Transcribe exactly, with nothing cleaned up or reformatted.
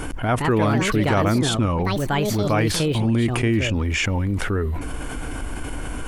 After, After lunch, we got on snow, with ice, with ice only occasionally showing through.